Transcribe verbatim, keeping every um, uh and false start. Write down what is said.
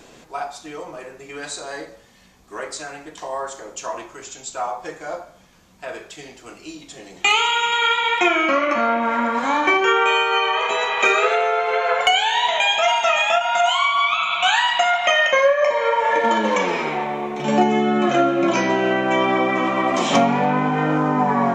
Lap steel, made in the U S A. Great sounding guitar. It's got a Charlie Christian style pickup. Have it tuned to an E tuning.